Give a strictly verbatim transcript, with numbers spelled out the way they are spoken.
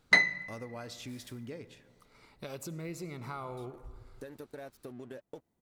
otherwise choose to engage. Yeah, it's amazing in how tentokrát to bude